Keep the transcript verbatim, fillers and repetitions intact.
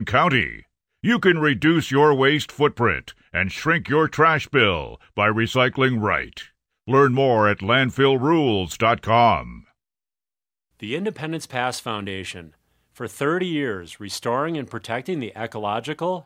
County. You can reduce your waste footprint and shrink your trash bill by recycling right. Learn more at landfill rules dot com. The Independence Pass Foundation. For thirty years, restoring and protecting the ecological,